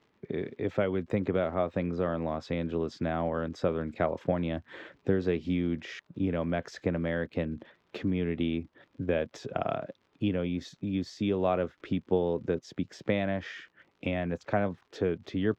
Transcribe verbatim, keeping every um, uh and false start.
if I would think about how things are in Los Angeles now or in Southern California, there's a huge, you know, Mexican-American community that, uh, you know, you you see a lot of people that speak Spanish. And it's kind of, to, to your